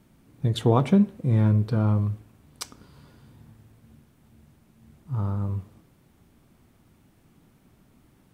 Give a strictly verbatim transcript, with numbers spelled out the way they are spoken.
Thanks for watching, and um, um,